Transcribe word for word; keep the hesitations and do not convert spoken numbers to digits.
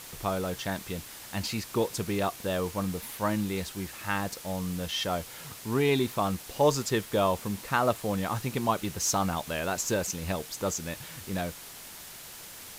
Polo champion, and she's got to be up there with one of the friendliest we've had on the show. Really fun, positive girl from California. I think it might be the sun out there. That certainly helps, doesn't it? You know,